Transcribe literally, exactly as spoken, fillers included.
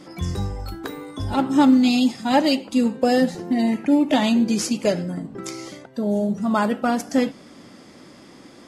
अब हमने हर एक के ऊपर टू टाइम डीसी करना है। तो हमारे पास था